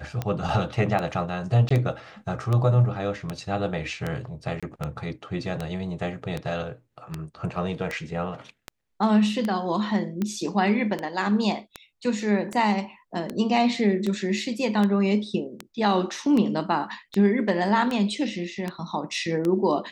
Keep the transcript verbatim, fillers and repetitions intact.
获得天价的账单。但这个呃，除了关东煮，还有什么其他的美食你在日本可以推荐的？因为你在日本也待了嗯很长的一段时间了。嗯，是的，我很喜欢日本的拉面，就是在呃，应该是就是世界当中也挺比较出名的吧。就是日本的拉面确实是很好吃，如果